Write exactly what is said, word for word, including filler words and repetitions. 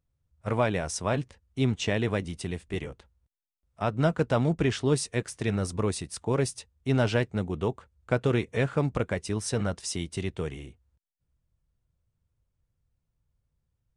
рвали асфальт и мчали водителя вперед. Однако тому пришлось экстренно сбросить скорость и нажать на гудок, который эхом прокатился над всей территорией.